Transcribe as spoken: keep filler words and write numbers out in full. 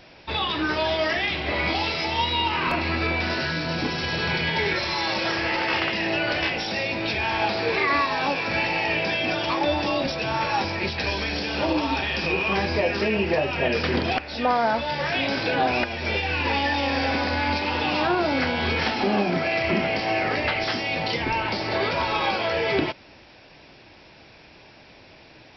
That thing you guys gotta do. Tomorrow. Uh,